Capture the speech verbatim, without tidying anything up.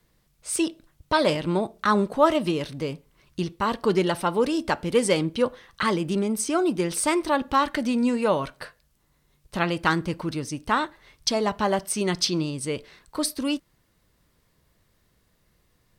Sì, Palermo ha un cuore verde. Il Parco della Favorita, per esempio, ha le dimensioni del Central Park di New York. Tra le tante curiosità c'è la palazzina cinese, costruita